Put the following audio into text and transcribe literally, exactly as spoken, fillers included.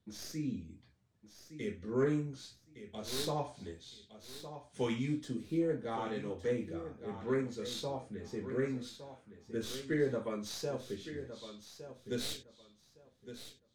seed, it brings a softness for you to hear God and obey God. It brings a softness. It brings the spirit of unselfishness. The, the